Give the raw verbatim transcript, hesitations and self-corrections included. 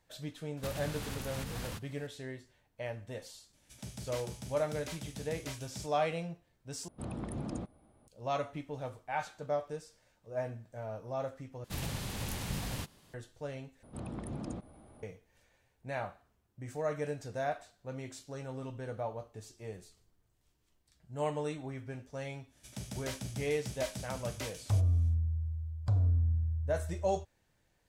between the end of the, the, the beginner series and this. So what I'm going to teach you today is the sliding. The sl a lot of people have asked about this, and uh, a lot of people have playing. Okay. Now, before I get into that, let me explain a little bit about what this is. Normally, we've been playing with gaze that sound like this. That's the open.